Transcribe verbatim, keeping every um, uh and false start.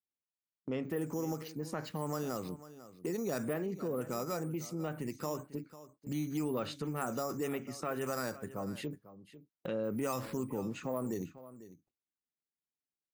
Mentali korumak için de saçmalaman lazım. Dedim ya ben ilk olarak abi hani bismillah dedik kalktık. Bilgiye ulaştım. Ha da demek ki sadece ben hayatta kalmışım. Ee, bir hastalık olmuş falan dedik.